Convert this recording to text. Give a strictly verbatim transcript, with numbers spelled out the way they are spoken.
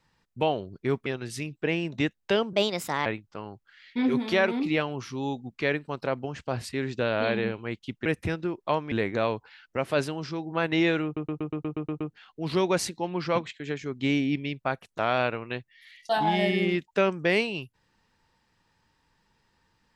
Bom, eu penso em empreender também nessa área. Então, eu quero Uhum, criar um jogo, quero encontrar bons parceiros da área, sim. uma equipe. Pretendo algo legal para fazer um jogo maneiro, um jogo assim como os jogos que eu já joguei e me impactaram, né? Claro. E também